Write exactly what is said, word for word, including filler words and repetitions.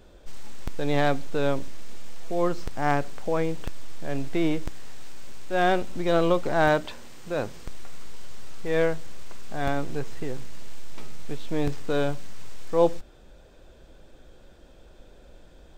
then you have the force at point and D. Then we're gonna look at this here and this here, which means the rope